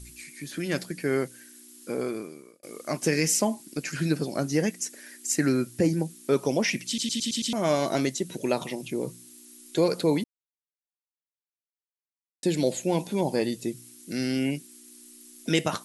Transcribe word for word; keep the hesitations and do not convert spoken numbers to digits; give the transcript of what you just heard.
tu, tu soulignes un truc euh, euh, intéressant, tu le soulignes de façon indirecte, c'est le paiement. Euh, quand moi je suis petit, un, un métier pour l'argent, tu vois. Toi, toi oui. Tu sais, je m'en fous un peu en réalité. Mmh. Mais par